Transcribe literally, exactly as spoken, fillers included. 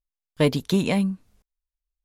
Redigering